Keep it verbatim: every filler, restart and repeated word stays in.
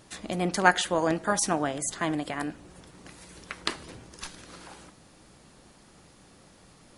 in intellectual and personal ways time and again.